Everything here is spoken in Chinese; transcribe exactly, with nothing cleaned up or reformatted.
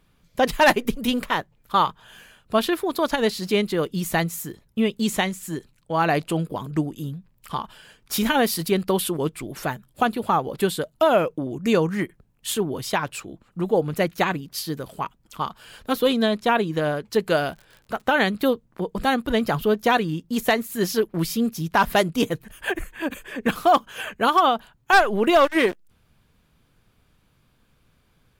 大家来听听看哈。宝师傅做菜的时间只有一三四，因为一三四我要来中广录音，好，其他的时间都是我煮饭。换句话，我就是二五六日是我下厨，如果我们在家里吃的话，好，那所以呢，家里的这个当当然就我我当然不能讲说家里一三四是五星级大饭店，然后然后二五六日